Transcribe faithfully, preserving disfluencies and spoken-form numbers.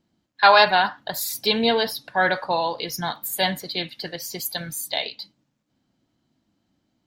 However, a stimulus protocol is not sensitive to the system state.